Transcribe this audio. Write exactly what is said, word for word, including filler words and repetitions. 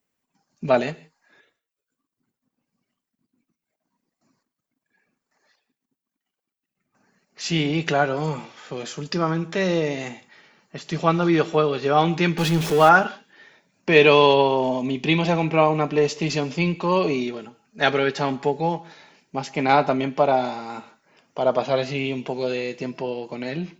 Vale. Sí, claro. Pues últimamente estoy jugando a videojuegos. Llevaba un tiempo sin jugar, pero mi primo se ha comprado una PlayStation cinco y bueno, he aprovechado un poco, más que nada también para, para pasar así un poco de tiempo con él.